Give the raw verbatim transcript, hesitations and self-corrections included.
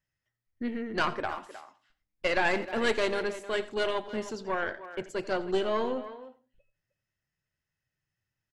mm-hmm. knock it off. And I like I noticed like little places where it's like a little